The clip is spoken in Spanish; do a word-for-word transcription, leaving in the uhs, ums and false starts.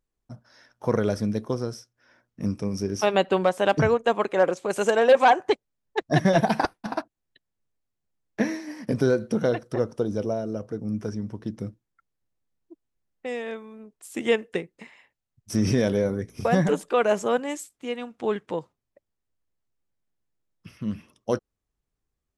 correlación de cosas. Pues Entonces, me tumbaste la pregunta porque la respuesta es el elefante. entonces toca, toca actualizar la, la pregunta así un poquito. Em, siguiente. Sí, sí, dale, dale. ¿Cuántos corazones tiene un pulpo?